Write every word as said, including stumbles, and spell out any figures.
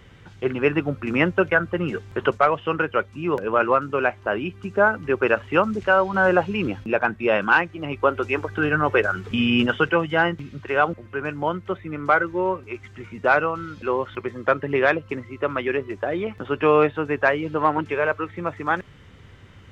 el nivel de cumplimiento que han tenido. Estos pagos son retroactivos, evaluando la estadística de operación de cada una de las líneas, la cantidad de máquinas y cuánto tiempo estuvieron operando. Y nosotros ya entregamos un primer monto, sin embargo, explicitaron los representantes legales que necesitan mayores detalles. Nosotros esos detalles los vamos a entregar la próxima semana.